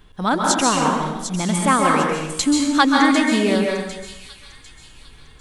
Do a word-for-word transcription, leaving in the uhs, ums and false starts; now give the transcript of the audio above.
A month's trial, and then a salary, two hundred a year.